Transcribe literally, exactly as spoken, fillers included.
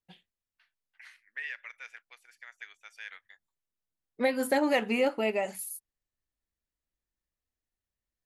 Ve, y aparte de hacer postres, ¿qué más te gusta hacer o qué? Me gusta jugar videojuegos.